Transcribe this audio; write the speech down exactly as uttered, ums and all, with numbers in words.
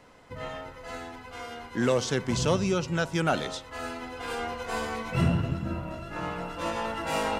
Los episodios nacionales.